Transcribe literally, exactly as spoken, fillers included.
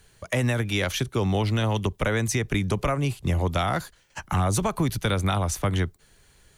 energie a všetkého možného do prevencie pri dopravných nehodách. A zopakuj to teraz nahlas fakt, že